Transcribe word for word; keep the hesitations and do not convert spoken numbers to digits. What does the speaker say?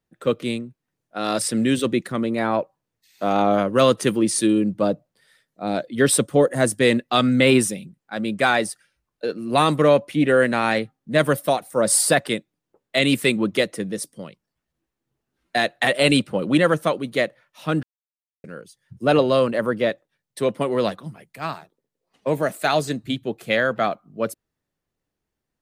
cooking. Uh, some news will be coming out uh, relatively soon, but uh, your support has been amazing. I mean, guys, Lambro, Peter, and I never thought for a second anything would get to this point. At at any point, we never thought we'd get hundreds of listeners, let alone ever get to a point where we're like, oh my God, over a thousand people care about what's